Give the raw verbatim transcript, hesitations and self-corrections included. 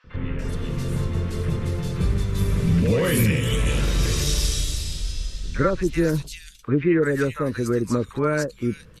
Войны. Здравствуйте. В эфире радиостанция «Говорит Москва» и